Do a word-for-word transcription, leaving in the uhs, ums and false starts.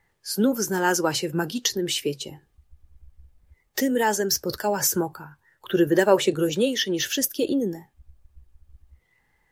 znów znalazła się w magicznym świecie. Tym razem spotkała smoka, który wydawał się groźniejszy niż wszystkie inne.